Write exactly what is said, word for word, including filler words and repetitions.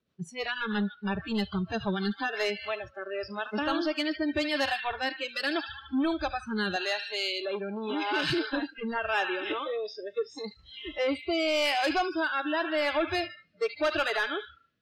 Ser Ana Martínez Concejo, buenas tardes. Buenas tardes, Marta. Estamos aquí en este empeño de recordar que en verano nunca pasa nada, le hace la ironía en la radio, ¿no? Eso es. Este, hoy vamos a hablar de golpe de cuatro veranos.